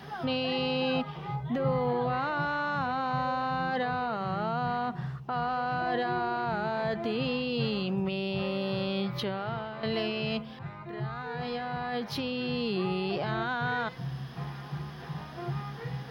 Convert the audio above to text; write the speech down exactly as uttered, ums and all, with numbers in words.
ने द्वारा आरती में चले राया छी आ